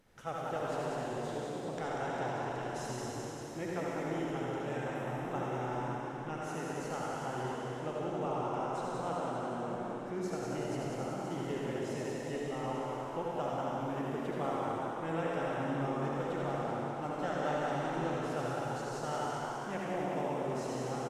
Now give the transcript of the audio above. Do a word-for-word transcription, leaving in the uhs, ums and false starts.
ข้าพเจ้าสรรเสริญสุขอุปการะจากอาจารย์ศิลป์ในคำที่มีทางแปลของบาลีนักเศรษฐศาสตร์ไทยระบุว่าการสุภาพบุรุษคือสังเกตสถานที่ในเศรษฐกิจลาวพบตามในปัจจุบันในรายการของเราในปัจจุบันหลังจากรายการเรื่องสารศาสตร์เนี่ยพวกกองบริษัท